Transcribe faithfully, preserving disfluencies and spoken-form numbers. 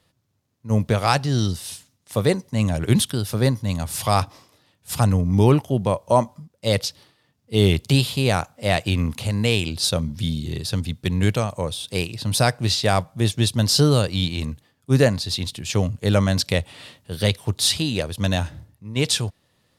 nogle berettigede forventninger, eller ønskede forventninger fra, fra nogle målgrupper om, at øh, det her er en kanal, som vi, øh, som vi benytter os af. Som sagt, hvis, jeg, hvis, hvis man sidder i en uddannelsesinstitution, eller man skal rekruttere, hvis man er netto